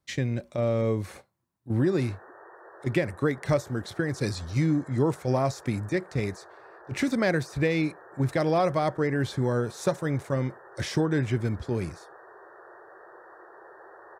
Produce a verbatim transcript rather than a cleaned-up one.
of really, again, a great customer experience as you, your philosophy dictates. The truth of the matter is today, we've got a lot of operators who are suffering from a shortage of employees.